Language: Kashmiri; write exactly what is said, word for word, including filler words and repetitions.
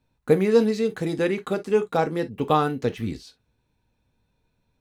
قمیضن ہٕنٛزِ خریدٲری خٲطرٕ کر مےٚ دُکان تجویز۔